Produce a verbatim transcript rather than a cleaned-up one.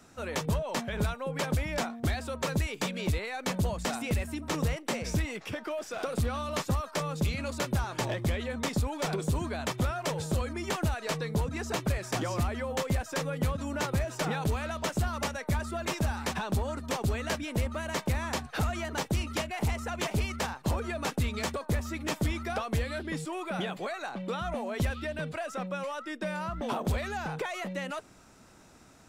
No, es la novia mía. Me sorprendí y miré a mi esposa. Si eres imprudente. Sí, ¿qué cosa? Torció los ojos y nos sentamos. Es que ella es mi sugar. ¿Tu sugar? Claro. Soy millonaria, tengo diez empresas y ahora yo voy a ser dueño de una de esas. Mi abuela pasaba de casualidad. Amor, tu abuela viene para acá. Oye Martín, ¿quién es esa viejita? Oye Martín, ¿esto qué significa? También es mi sugar. Mi abuela. Claro, ella tiene empresa, pero a ti te amo. Abuela, cállate, no